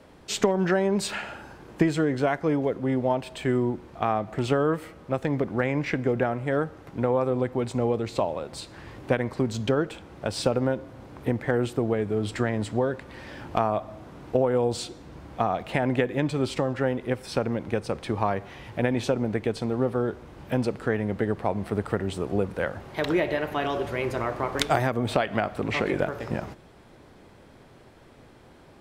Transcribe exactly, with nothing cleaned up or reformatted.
Storm drains. These are exactly what we want to uh, preserve. Nothing but rain should go down here. No other liquids, no other solids. That includes dirt, as sediment impairs the way those drains work. Uh, oils uh, can get into the storm drain if sediment gets up too high, and any sediment that gets in the river ends up creating a bigger problem for the critters that live there. Have we identified all the drains on our property? I have a site map that'll show okay, you that. Perfect. Yeah.